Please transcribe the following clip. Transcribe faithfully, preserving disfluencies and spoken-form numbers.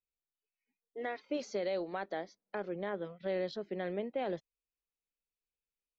Narcís Hereu Matas, arruinado, regresó finalmente a los